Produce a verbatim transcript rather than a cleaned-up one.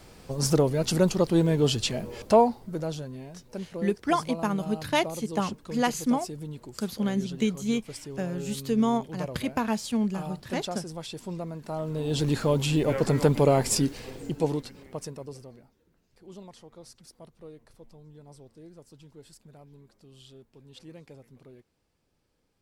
zdrowia, czy wręcz uratujemy jego życie. To wydarzenie, ten projekt Le plan épargne retraite, c'est un placement, comme son indique, dédié euh, justement à la préparation de la retraite. Ten czas jest właśnie fundamentalny, jeżeli chodzi o potem tempo reakcji i powrót pacjenta do zdrowia. Urząd Marszałkowski wsparł projekt kwotą miliona złotych, za co dziękuję wszystkim radnym, którzy podnieśli rękę za ten projekt.